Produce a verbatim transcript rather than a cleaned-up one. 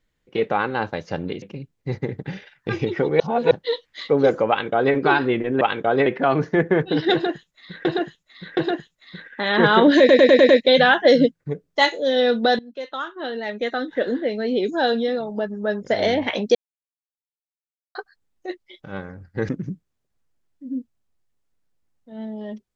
Kế toán là phải chuẩn bị cái không biết công việc của bạn có liên quan gì đến bạn có liên không? À không, cái đó thì chắc ờ, bên kế toán hơn, làm kế toán trưởng thì nguy hiểm hơn, chứ còn mình mình sẽ À, hạn chế. à. À,